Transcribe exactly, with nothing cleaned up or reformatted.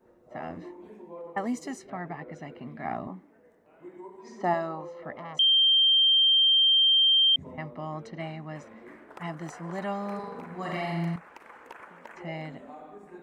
of, at least as far back as I can go. So, for example, today was, I have this little wooden